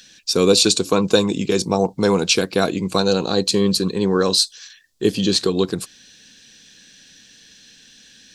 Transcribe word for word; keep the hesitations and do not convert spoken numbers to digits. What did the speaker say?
So that's just a fun thing that you guys might, may want to check out. You can find that on iTunes and anywhere else if you just go looking for